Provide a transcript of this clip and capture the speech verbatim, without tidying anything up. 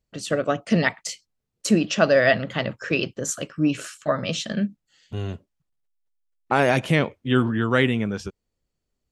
to sort of like connect to each other and kind of create this like reef formation. Mm. I, I can't, your, your writing in this